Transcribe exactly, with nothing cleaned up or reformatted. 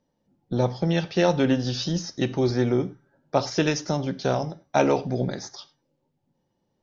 La première pierre de l'édifice est posée le par Célestin Ducarne, alors bourgmestre.